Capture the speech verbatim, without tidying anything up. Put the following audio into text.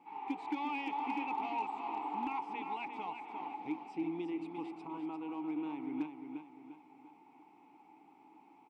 Good score here, he's in the post. Massive let-off. eighteen minutes plus time added on remain. remain, remain.